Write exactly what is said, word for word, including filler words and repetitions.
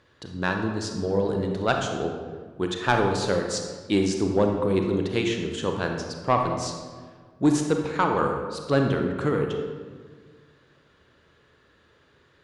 Manliness, moral and intellectual, which Harrow asserts is the one great limitation of Chopin's province, with the power, splendor, and courage